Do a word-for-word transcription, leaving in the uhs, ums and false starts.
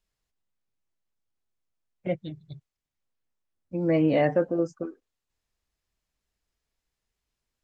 नहीं, ऐसा तो उसको